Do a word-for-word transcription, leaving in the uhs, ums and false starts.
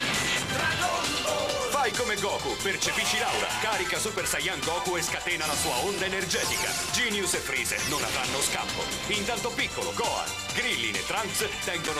Fai come Goku, percepisci l'aura, carica Super Saiyan Goku e scatena la sua onda energetica. Genius e Freezer non avranno scampo. Intanto Piccolo, Gohan, Krillin e Trunks tengono